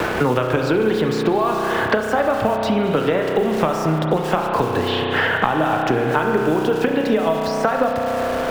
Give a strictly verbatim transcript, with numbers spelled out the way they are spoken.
oder persönlich im Store. Das Cyberport-Team berät umfassend und fachkundig. Alle aktuellen Angebote findet ihr auf cyberport.